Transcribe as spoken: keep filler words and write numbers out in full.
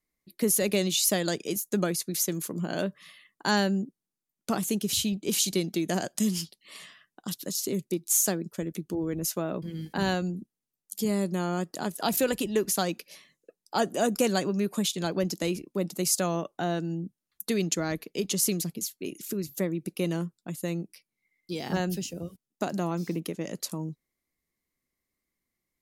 because again, as you say, like it's the most we've seen from her. Um, but I think if she if she didn't do that, then it would be so incredibly boring as well. Mm. Um, yeah, no, I, I I feel like it looks like I, again, like when we were questioning, like when did they when did they start um, doing drag? It just seems like it's it feels very beginner. I think. Yeah, um, for sure. But no, I'm going to give it a tongue.